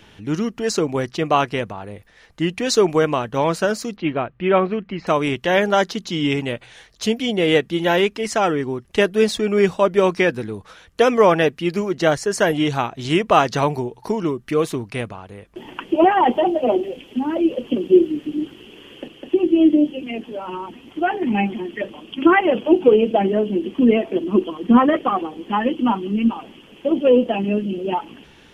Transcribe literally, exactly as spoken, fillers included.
လူထုတွေ့ဆုံပွဲကျင်းပခဲ့ပါတယ်။ဒီတွေ့ဆုံပွဲမှာဒေါ်အောင်ဆန်းစုကြည်ကပြည်ထောင်စုတည်ဆောက်ရေးတိုင်းရင်းသားချစ်ကြည်ရေးနဲ့ချင်းပြည်နယ်ရဲ့ပညာရေးကိစ္စတွေကိုထည့်သွင်းဆွေးနွေးဟောပြောခဲ့သလိုတပ်မတော်နဲ့ပြည်သူ့အကြားဆက်ဆံရေးဟာအရေးပါကြောင်းကိုအခုလိုပြောဆိုခဲ့ပါတယ်။ဒီကတပ်မတော်နဲ့အားကြီးအချင်းချင်းချင်းအချင်းချင်းချင်းနဲ့ဆိုတာဒီကနိုင်ငံတက်ပါဒီကရဲ့ပုဂ္ဂိုလ်ရေးတာရောက်နေတခုရဲ့အတွက်မဟုတ်ပါဘူး။ဒါလည်းပါပါတယ်။ဒါလည်းဒီမှာမင်းမပါဘူး။ပုဂ္ဂိုလ်ရေးတာရောက်နေရ